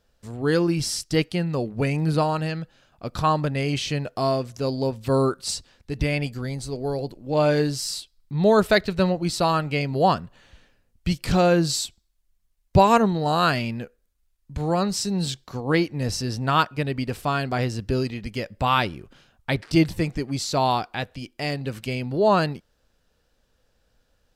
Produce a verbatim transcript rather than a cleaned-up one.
really sticking the wings on him, a combination of the LeVerts, the Danny Greens of the world, was more effective than what we saw in game one. Because bottom line, Brunson's greatness is not going to be defined by his ability to get by you. I did think that we saw at the end of game one